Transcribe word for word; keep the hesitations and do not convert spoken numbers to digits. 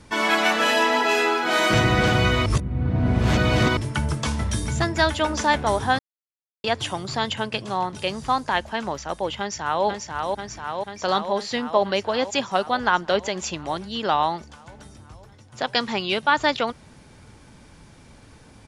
新州中西部鄉一重傷槍擊案，警方大規模搜捕槍手。槍手，槍手，特朗普宣布美國一支海軍艦隊正前往伊朗。習近平與巴西總